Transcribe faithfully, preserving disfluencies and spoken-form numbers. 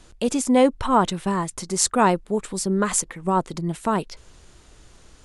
It is no part of us to describe what was a massacre rather than a fight.